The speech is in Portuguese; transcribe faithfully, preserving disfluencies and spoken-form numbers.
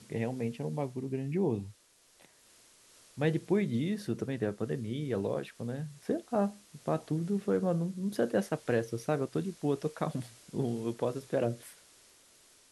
Porque realmente era um bagulho grandioso. Mas depois disso, também teve a pandemia, lógico, né? Sei lá, pra tudo foi, mano, não, não precisa ter essa pressa, sabe? Eu tô de boa, tô calmo, eu, eu posso esperar.